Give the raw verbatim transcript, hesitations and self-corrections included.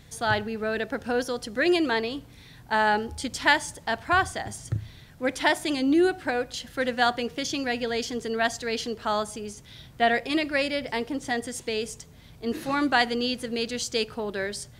Slide, we wrote a proposal to bring in money um, to test a process. We're testing a new approach for developing fishing regulations and restoration policies that are integrated and consensus-based, informed by the needs of major stakeholders,